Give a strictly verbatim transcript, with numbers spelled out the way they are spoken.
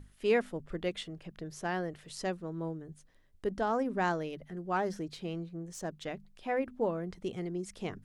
Fearful prediction kept him silent for several moments, but Dolly rallied and, wisely changing the subject, carried war into the enemy's camp